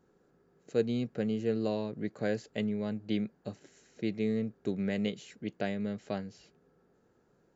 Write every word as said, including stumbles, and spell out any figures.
further Indonesian law requires anyone deemed A fiduciary to manage retirement funds